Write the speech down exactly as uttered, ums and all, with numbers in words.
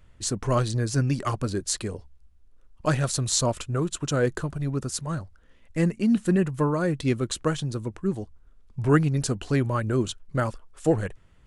Surprising is in the opposite skill. I have some soft notes which I accompany with a smile, an infinite variety of expressions of approval, bringing into play my nose, mouth, forehead,